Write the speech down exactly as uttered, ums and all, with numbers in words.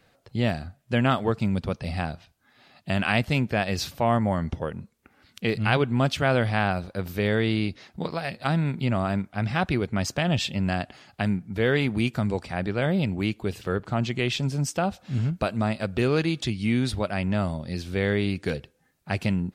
Yeah, they're not working with what they have. And I think that is far more important. It, mm-hmm. I would much rather have a very well. I, I'm, you know, I'm I'm happy with my Spanish in that I'm very weak on vocabulary and weak with verb conjugations and stuff. Mm-hmm. But my ability to use what I know is very good. I can